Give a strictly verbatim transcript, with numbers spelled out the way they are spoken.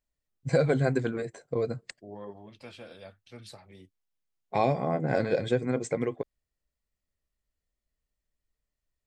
ده هو اللي عندي في البيت، هو ده. و... وانت شا... يعني بتنصح بيه؟ اه اه انا انا أنا شايف ان انا بستعمله